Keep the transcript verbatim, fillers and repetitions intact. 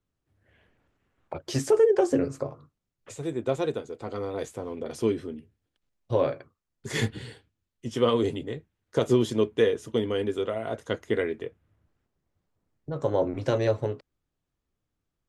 あ、喫茶店で出せるんですか？喫茶店で出されたんですよ。高菜ライス頼んだら、そういうふうに。はい。一番上にね、鰹節乗って、そこにマヨネーズをラーってかけられて。なんかまあ見た目は本